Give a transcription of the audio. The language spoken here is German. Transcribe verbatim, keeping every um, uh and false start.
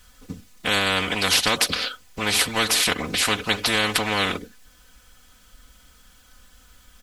ähm, in der Stadt. Und ich wollte, ich wollte mit dir einfach mal